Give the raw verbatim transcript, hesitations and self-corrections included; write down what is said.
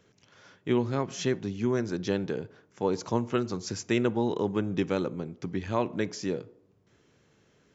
It will help shape the U N's agenda for its Conference on Sustainable Urban Development to be held next year